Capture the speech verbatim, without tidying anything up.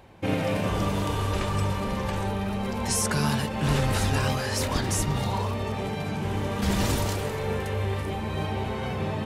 The scarlet bloom flowers once more.